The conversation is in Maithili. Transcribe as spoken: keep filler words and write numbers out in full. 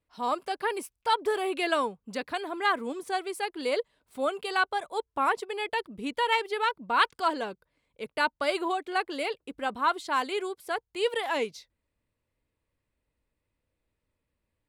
हम तखन स्तब्ध रहि गेलहुँ जखन हमरा रूम सर्विसक लेल फोन केला पर ओ पाँच मिनटक भीतर आबि जेबाक बात कहलक। एकटा पैघ होटलक लेल ई प्रभावशाली रूपसँ तीव्र अछि।